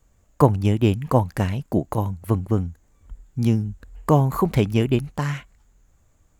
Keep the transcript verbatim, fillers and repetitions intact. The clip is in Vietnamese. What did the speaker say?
con nhớ đến con cái của con vân vân. Nhưng con không thể nhớ đến ta.